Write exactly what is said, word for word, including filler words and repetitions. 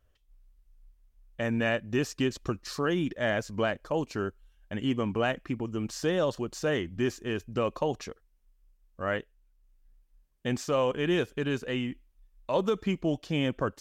and that this gets portrayed as Black culture, and even Black people themselves would say this is the culture, right? And so it is. It is a other people can part-